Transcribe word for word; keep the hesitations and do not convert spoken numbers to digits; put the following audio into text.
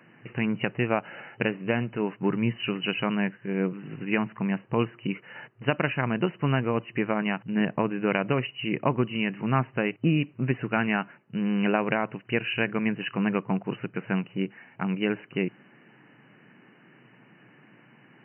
To inicjatywa rezydentów, burmistrzów zrzeszonych w Związku Miast Polskich. Zapraszamy do wspólnego odśpiewania Ody do radości o godzinie dwunastej i wysłuchania laureatów pierwszego międzyszkolnego konkursu piosenki angielskiej.